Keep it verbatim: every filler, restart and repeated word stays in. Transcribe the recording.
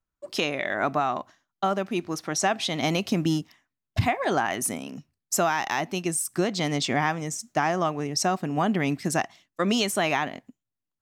care about other people's perception, and it can be paralyzing. So I, I think it's good, Jen, that you're having this dialogue with yourself and wondering, because I, for me, it's like, I